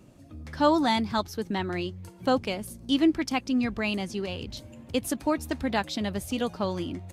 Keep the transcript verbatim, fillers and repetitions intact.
CoLen helps with memory, focus, even protecting your brain as you age. It supports the production of acetylcholine,